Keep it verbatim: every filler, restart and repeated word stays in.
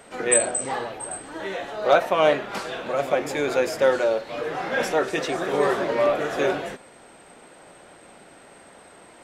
Yeah. What I find, what I find too is I start, uh, I start pitching forward a lot too.